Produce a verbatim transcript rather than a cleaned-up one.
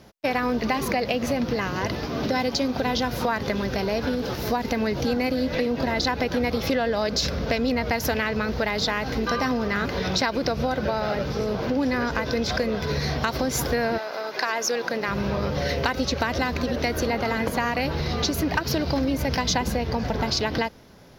Era un dascăl exemplar, deoarece încuraja foarte mult elevii, foarte mult tinerii, îi încuraja pe tinerii filologi, pe mine personal m-a încurajat întotdeauna și a avut o vorbă bună atunci când a fost cazul, când am participat la activitățile de lansare și sunt absolut convinsă că așa se comporta și la clasă.